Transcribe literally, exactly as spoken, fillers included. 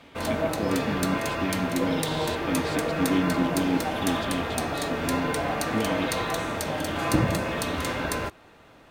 Singapore is very much the only race and sixty wins as well as three titles. So, right.